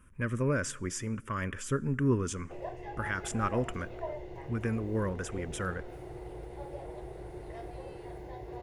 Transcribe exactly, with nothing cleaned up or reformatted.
Nevertheless, we seem to find certain dualism, perhaps not ultimate, within the world as we observe it.